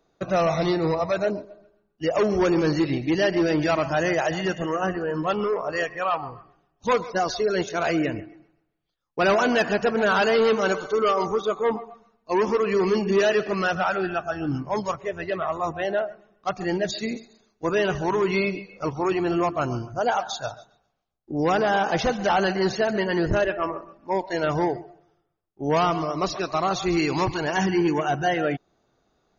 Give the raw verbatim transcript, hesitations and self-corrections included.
وحنينه أبدا لأول منزله بلاد وإن جارت عليه عزيزة الأهل وإن ظنوا عليها كرامه. خذ تأصيلا شرعيا. ولو أن كتبنا عليهم أن اقتلوا أنفسكم أو يخرجوا من دياركم ما فعلوا إلا قليل منهم. انظر كيف جمع الله بين قتل النفس وبين خروج الخروج من الوطن، فلا أقسى ولا أشد على الإنسان من أن يفارق موطنه ومسقط رأسه وموطن أهله وأبائه.